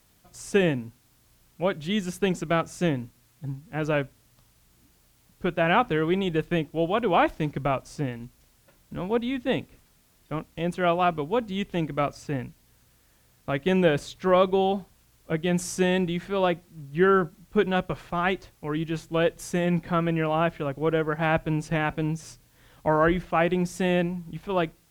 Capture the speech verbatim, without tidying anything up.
sin, what Jesus thinks about sin. And as I put that out there, we need to think, well, what do I think about sin? You know, what do you think? Don't answer out loud, but what do you think about sin? Like in the struggle against sin, do you feel like you're putting up a fight, or you just let sin come in your life? You're like, whatever happens, happens. Or are you fighting sin? You feel like